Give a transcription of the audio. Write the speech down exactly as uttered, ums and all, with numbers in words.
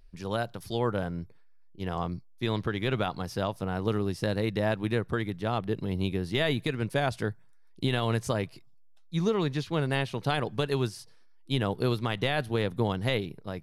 Gillette to Florida, and, you know, I'm feeling pretty good about myself. And I literally said, hey, Dad, we did a pretty good job, didn't we? And he goes, yeah, you could have been faster. You know, and it's like, you literally just win a national title. But it was, you know, it was my dad's way of going, hey, like,